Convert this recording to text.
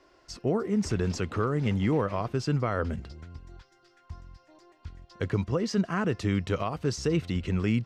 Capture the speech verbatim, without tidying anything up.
or incidents occurring in your office environment. A complacent attitude to office safety can lead